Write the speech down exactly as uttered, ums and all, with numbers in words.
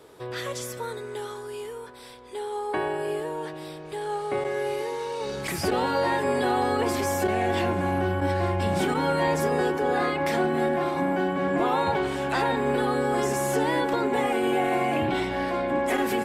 I just wanna know you, know you, know you. 'Cause all I know is we said hello, and your eyes look like coming home. All I know is a simple name, and every